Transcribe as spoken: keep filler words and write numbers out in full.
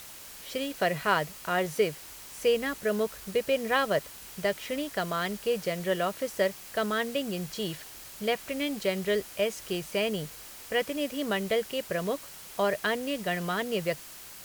Shri Farhad Arziev, सेना प्रमुख बिपिन रावत, दक्षिणी कमान के general officer commanding in chief, lieutenant general S के सैनी, प्रतिनिधि मंडल के प्रमुख और अन्य गणमान्य व्यक्ति